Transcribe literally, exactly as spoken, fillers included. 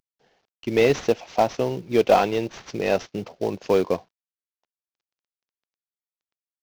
gemäß der Verfassung Jordaniens zum ersten Thronfolger.